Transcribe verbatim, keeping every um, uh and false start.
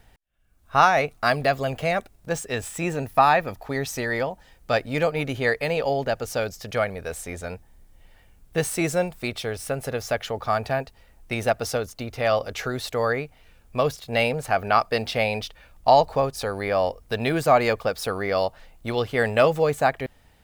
Hi, I'm Devlin Camp. This is Season five of Queer Serial, but you don't need to hear any old episodes to join me this season. This season features sensitive sexual content. These episodes detail a true story. Most names have not been changed. All quotes are real. The news audio clips are real. You will hear no voice actors.